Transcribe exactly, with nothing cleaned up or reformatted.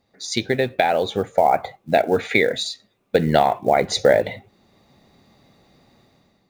Secretive battles were fought that were fierce, but not widespread.